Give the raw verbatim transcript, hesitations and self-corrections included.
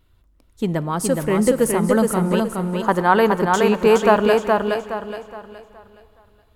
இந்த மாசம் ஃப்ரெண்டுக்கு சம்பளம் கம்மி, அதனால எனக்கு ட்ரீட்டே தரல தரல தரல தரல